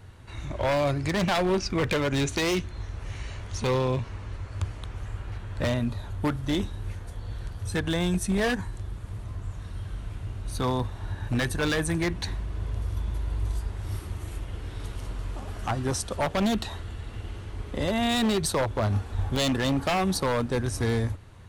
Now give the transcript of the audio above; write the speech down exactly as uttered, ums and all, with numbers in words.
or greenhouse, whatever you say. So, and put the seedlings here, so naturalizing it. I just open it and it's open. When rain comes or there is a